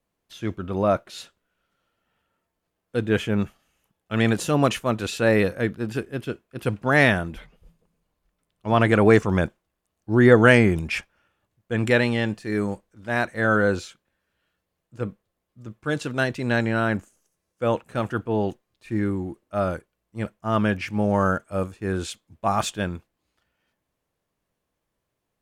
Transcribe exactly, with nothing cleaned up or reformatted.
Super Deluxe Edition. I mean, it's so much fun to say. It's a, it's a, it's a brand. I want to get away from it. Rearrange. Been getting into that era's. The the Prince of nineteen ninety-nine felt comfortable to uh, you know homage more of his Boston